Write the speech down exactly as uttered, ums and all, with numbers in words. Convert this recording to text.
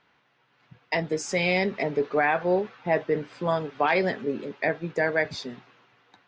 and the sand and the gravel had been flung violently in every direction.